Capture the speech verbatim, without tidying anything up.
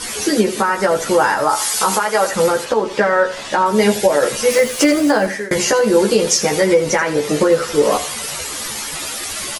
自己发酵出来了，然后发酵成了豆汁儿。然后那会儿其实真的是稍微有点钱的人家也不会喝。